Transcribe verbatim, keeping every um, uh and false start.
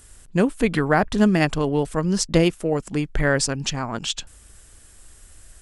No figure wrapped in a mantle will from this day forth leave Paris unchallenged.